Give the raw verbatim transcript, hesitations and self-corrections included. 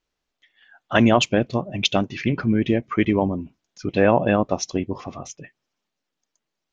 Ein Jahr später entstand die Filmkomödie "Pretty Woman", zu der er das Drehbuch verfasste.